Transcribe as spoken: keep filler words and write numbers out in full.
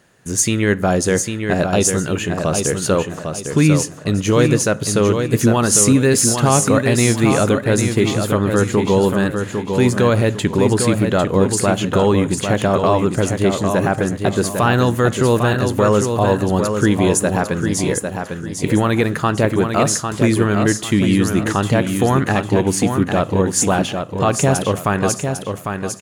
the senior advisor, senior at advisor Iceland Ocean at Cluster. Iceland so Ocean Cluster. Please so, enjoy please this episode. Enjoy this if you want to see this talk or any of the other presentations from the virtual goal event, please go ahead to global seafood dot org slash goal. You can check out all of the presentations that happened at this final virtual event, as well as all of the ones previous that happened this year. If you want to get in contact with us, please remember to use the contact form at global seafood dot org slash podcast or find us